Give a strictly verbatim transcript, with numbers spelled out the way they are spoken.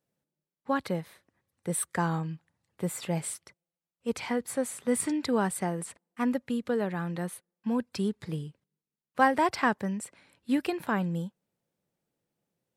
What if this calm, this rest, it helps us listen to ourselves and the people around us more deeply? While that happens, you can find me